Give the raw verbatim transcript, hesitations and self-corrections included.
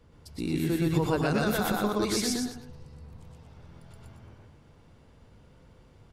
die für die Propaganda verantwortlich sind?